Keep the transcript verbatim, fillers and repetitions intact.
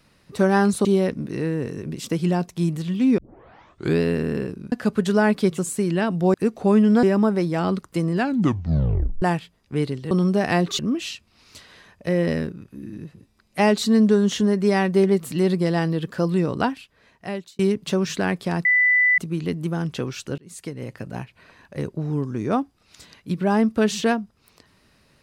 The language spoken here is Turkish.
tören Sofi'ye işte hilat giydiriliyor. Kapıcılar ketlısıyla boyu koynuna yama ve yağlık denilen böğürler verilir. Sonunda elçilmiş. Elçinin dönüşüne diğer devletleri gelenleri kalıyorlar. Elçiyi çavuşlar katibiyle divan çavuşları iskeleye kadar uğurluyor. İbrahim Paşa